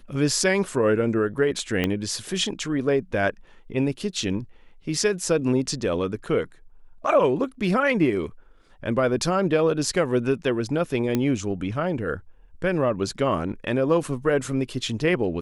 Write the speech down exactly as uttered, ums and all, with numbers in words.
Of his sang-froid under a great strain, it is sufficient to relate that, in the kitchen, he said suddenly to Della the cook, "Oh, look behind you!" And by the time Della discovered that there was nothing unusual behind her, Penrod was gone, and a loaf of bread from the kitchen table was